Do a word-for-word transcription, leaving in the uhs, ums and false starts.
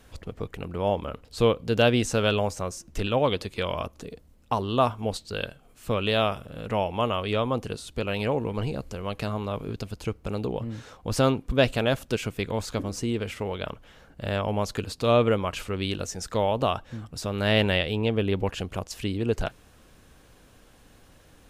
med pucken och blev av med den. Så det där visar väl någonstans till laget, tycker jag, att alla måste följa ramarna, och gör man inte det så spelar det ingen roll vad man heter. Man kan hamna utanför truppen ändå. Mm. Och sen på veckan efter så fick Oskar von Sivers frågan eh, om man skulle stå över en match för att vila sin skada. Mm. Och sa nej, nej, ingen vill ge bort sin plats frivilligt här.